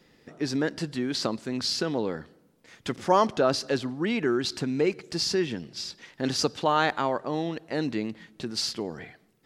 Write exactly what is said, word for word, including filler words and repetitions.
is meant to do something similar, to prompt us as readers to make decisions and to supply our own ending to the story.